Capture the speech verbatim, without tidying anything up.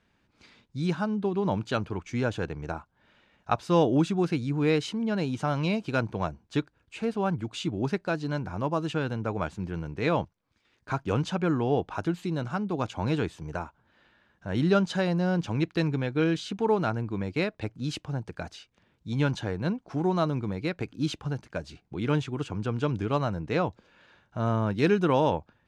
이 한도도 넘지 않도록 주의하셔야 됩니다. 앞서 오십오 세 이후에 십 년의 이상의 기간 동안, 즉 최소한 육십오 세까지는 나눠 받으셔야 된다고 말씀드렸는데요. 각 연차별로 받을 수 있는 한도가 정해져 있습니다. 일 년 차에는 적립된 금액을 십으로 나눈 금액의 백이십 퍼센트까지, 이 년 차에는 구로 나눈 금액의 백이십 퍼센트까지 뭐 이런 식으로 점점점 늘어나는데요. 어, 예를 들어